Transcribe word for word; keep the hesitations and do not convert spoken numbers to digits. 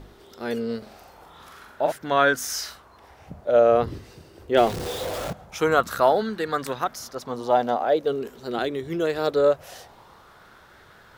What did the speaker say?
Ein oftmals äh, ja, schöner Traum, den man so hat, dass man so seine, eigenen, seine eigene Hühnerherde